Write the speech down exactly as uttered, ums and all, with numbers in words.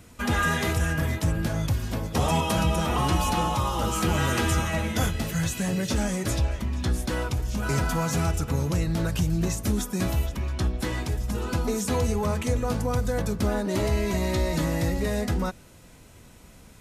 First time we try it, it was hard to go in. A king this too stiff. It's though you walk in, don't want her to panic.